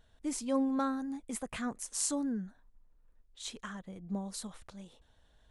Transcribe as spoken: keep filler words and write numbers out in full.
This young man is the Count's son," she added more softly.